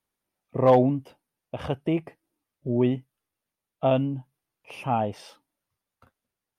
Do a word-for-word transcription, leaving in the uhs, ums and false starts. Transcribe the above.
Rownd, ychydig, wy, yn, llaes.